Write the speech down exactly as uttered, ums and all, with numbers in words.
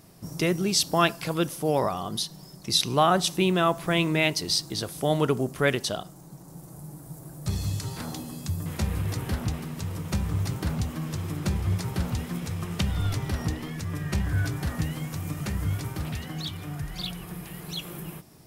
Deadly spike-covered forearms, this large female praying mantis is a formidable predator.